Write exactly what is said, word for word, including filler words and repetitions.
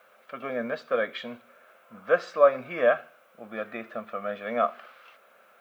for going in this direction, this line here will be our datum for measuring up.